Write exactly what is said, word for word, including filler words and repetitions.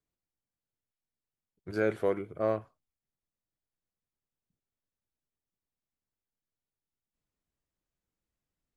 زي الفل، اه.